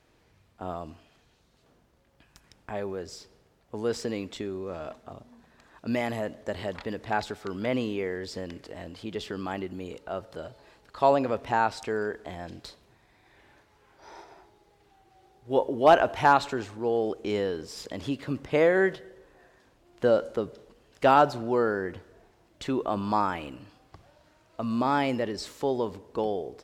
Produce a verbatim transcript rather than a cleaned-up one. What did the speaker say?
um, I was listening to uh, a, a man had, that had been a pastor for many years, and, and he just reminded me of the, the calling of a pastor and what, what a pastor's role is. And he compared the, the God's word to a mine, a mine that is full of gold.